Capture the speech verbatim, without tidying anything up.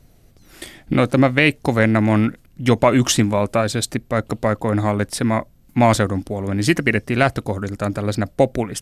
No tämä Veikko Vennamon jopa yksinvaltaisesti paikkapaikoin hallitsema maaseudun puolue, niin siitä pidettiin lähtökohdiltaan tällaisena populistisena